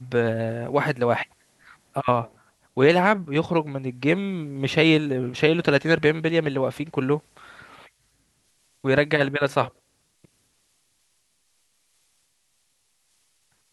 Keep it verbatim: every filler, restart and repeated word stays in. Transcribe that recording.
واحد لواحد. اه، ويلعب يخرج من الجيم مشايل مشايله تلاتين اربعين بليه من اللي واقفين كلهم، ويرجع البيلة لصاحبه.